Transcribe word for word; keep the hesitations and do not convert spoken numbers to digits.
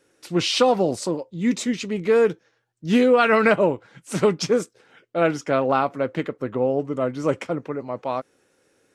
with shovels, so you two should be good. You, I don't know. So just, and I just kind of laugh and I pick up the gold and I just like kind of put it in my pocket.